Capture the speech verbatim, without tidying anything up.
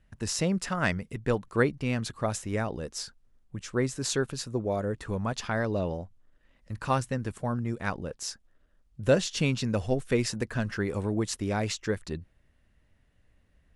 At the same time, it built great dams across the outlets, which raised the surface of the water to a much higher level and caused them to form new outlets, thus changing the whole face of the country over which the ice drifted.